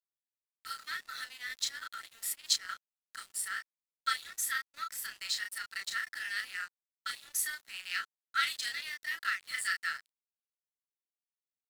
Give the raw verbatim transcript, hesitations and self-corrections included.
भगवान महावीरांच्या अहिंसेच्या कंसात अहिंसात्मक संदेशाचा प्रचार करणाऱ्या अहिंसा फेऱ्या आणि जनयात्रा काढल्या जातात.